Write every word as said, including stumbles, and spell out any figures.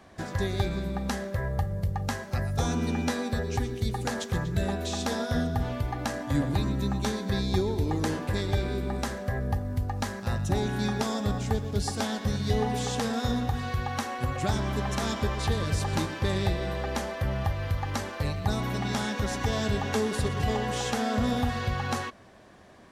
Beside the ocean and drop the top of Chesapeake Bay. Ain't nothing like a scattered dose of potion.